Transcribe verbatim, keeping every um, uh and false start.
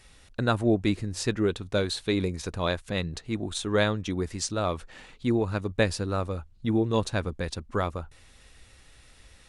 Another will be considerate of those feelings that I offend. He will surround you with his love. You will have a better lover. You will not have a better brother.